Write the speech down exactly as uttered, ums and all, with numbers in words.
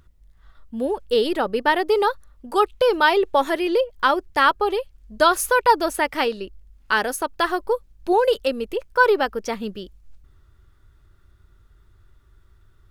ମୁଁ ଏଇ ରବିବାର ଦିନ ଗୋଟେ ମାଇଲ୍ ପହଁରିଲି ଆଉ ତା'ପରେ ଦଶଟା ଦୋସା ଖାଇଲି । ଆର ସପ୍ତାହକୁ ପୁଣି ଏମିତି କରିବାକୁ ଚାହିଁବି ।